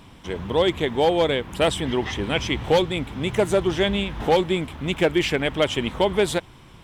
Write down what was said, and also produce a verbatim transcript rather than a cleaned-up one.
Brojke govore sasvim drugčije. Znači, holding nikad zaduženiji, holding nikad više neplaćenih obveza.